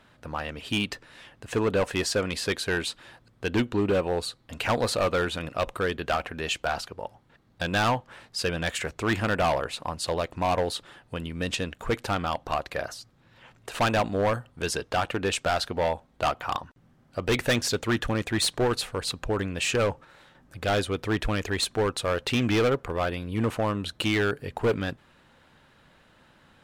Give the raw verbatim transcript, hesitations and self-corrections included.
the Miami Heat, the Philadelphia seventy-sixers, the Duke Blue Devils, and countless others in an upgrade to Doctor Dish basketball. And now, save an extra three hundred dollars on select models when you mention Quick Timeout Podcast. To find out more, visit D R dish basketball dot com. A big thanks to three twenty-three Sports for supporting the show. The guys with three twenty-three Sports are a team dealer providing uniforms, gear, equipment,